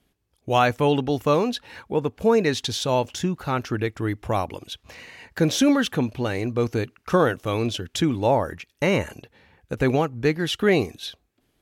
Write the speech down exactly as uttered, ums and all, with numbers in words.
Why foldable phones? Well, the point is to solve two contradictory problems. Consumers complain both that current phones are too large and that they want bigger screens.